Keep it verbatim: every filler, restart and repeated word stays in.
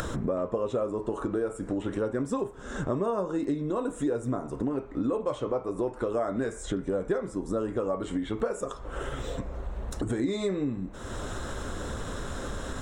בפרשה הזאת תוך כדי הסיפור של קריאת ים סוף. אמר הרי אינו לפי הזמן, זאת אומרת לא בשבת הזאת קרה הנס של קריאת ים סוף, זה הרי קרה בשביעי של פסח. ואם